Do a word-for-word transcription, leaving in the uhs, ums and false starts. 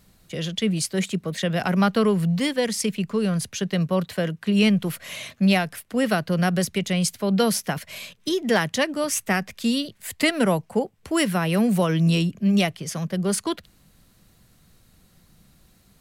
rzeczywistość i potrzeby armatorów, dywersyfikując przy tym portfel klientów. Jak wpływa to na bezpieczeństwo dostaw? I dlaczego statki w tym roku pływają wolniej? Jakie są tego skutki?